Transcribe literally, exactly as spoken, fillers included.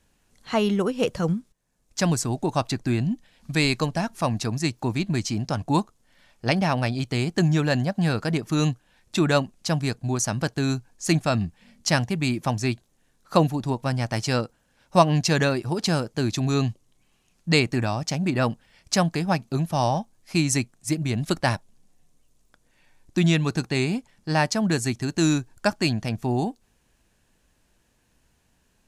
hay lỗi hệ thống. Trong một số cuộc họp trực tuyến về công tác phòng chống dịch covid mười chín toàn quốc, lãnh đạo ngành y tế từng nhiều lần nhắc nhở các địa phương chủ động trong việc mua sắm vật tư, sinh phẩm, trang thiết bị phòng dịch, không phụ thuộc vào nhà tài trợ hoặc chờ đợi hỗ trợ từ trung ương, để từ đó tránh bị động trong kế hoạch ứng phó khi dịch diễn biến phức tạp. Tuy nhiên, một thực tế là trong đợt dịch thứ tư, các tỉnh, thành phố